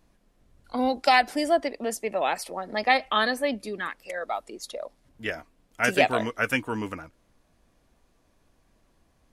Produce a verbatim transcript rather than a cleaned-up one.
Oh, God, please let the, this be the last one. Like, I honestly do not care about these two. Yeah. I together. think we're I think we're moving on.